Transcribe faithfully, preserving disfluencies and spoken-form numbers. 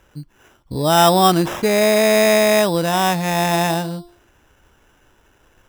Well, I wanna share what I have.